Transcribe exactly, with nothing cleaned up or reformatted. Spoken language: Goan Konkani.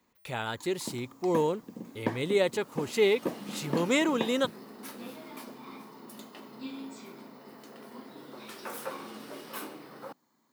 खेळाचेर शेक पळोवन एमेलियाच्या खोशेक शीममेर उरली ना.